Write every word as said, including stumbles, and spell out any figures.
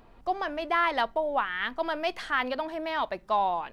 ก็มันไม่ได้แล้วปะวะก็มันไม่ทันก็ต้องให้แม่ออกไปก่อน